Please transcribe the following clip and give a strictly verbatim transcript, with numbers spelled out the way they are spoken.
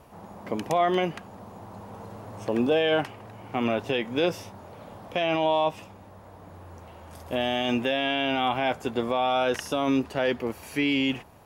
compartment. From there, I'm going to take this panel off, and then I'll have to devise some type of feed